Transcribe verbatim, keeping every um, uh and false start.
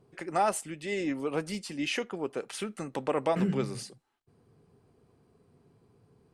нас, людей, родителей, еще кого-то, абсолютно по барабану Безосу.